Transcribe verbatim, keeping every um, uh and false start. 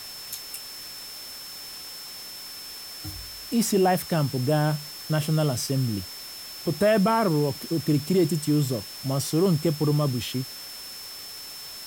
isi Life Camp gaa National Assembly, pụta ebe a rụrụ okirikiri etiti ụzọ ma soro nke Pụrụ Mabushi